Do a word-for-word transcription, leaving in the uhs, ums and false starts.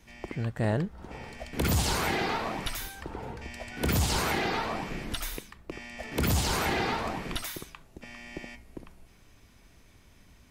again.